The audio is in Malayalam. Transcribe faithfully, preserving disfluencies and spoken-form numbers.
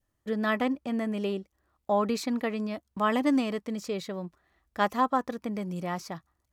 ഒരു നടൻ എന്ന നിലയിൽ ഓഡിഷൻ കഴിഞ്ഞ് വളരെ നേരത്തിന് ശേഷവും കഥാപാത്രത്തിൻറെ നിരാശ